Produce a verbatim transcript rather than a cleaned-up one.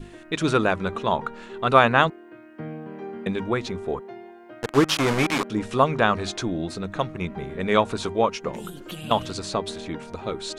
It was eleven o'clock, and I announced and waiting for him, at which he immediately flung down his tools and accompanied me in the office of watchdog, not as a substitute for the host.